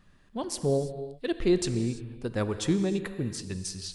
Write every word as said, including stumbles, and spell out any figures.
Once more, it appeared to me that there were too many coincidences.